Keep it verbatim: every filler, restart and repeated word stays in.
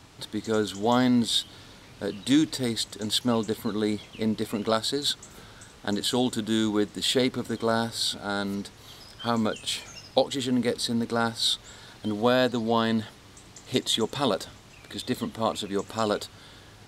because wines uh, do taste and smell differently in different glasses, and it's all to do with the shape of the glass and how much oxygen gets in the glass and where the wine hits your palate, because different parts of your palate